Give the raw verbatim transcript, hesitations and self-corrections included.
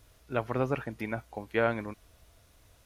Las fuerzas argentinas confiaban en una